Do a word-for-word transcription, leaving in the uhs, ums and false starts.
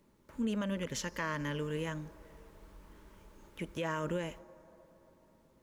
พรุ่งนี้มนุษย์หยุดราชการนะรู้หรือยังหยุดยาวด้วย